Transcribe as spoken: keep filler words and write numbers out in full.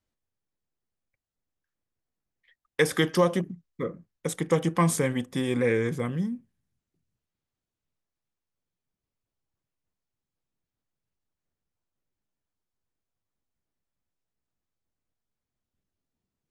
Est-ce que toi, tu, est-ce que toi, tu penses inviter les amis?